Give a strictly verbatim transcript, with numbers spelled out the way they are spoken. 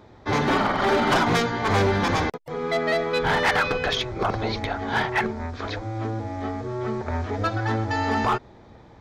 أنا متشكر لك.